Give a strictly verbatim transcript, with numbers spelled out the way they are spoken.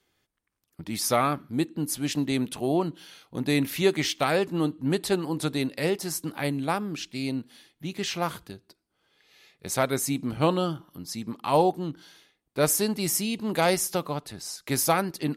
Und ich sah mitten zwischen dem Thron und den vier Gestalten und mitten unter den Ältesten ein Lamm stehen, wie geschlachtet. Es hatte sieben Hörner und sieben Augen. Das sind die sieben Geister Gottes, gesandt in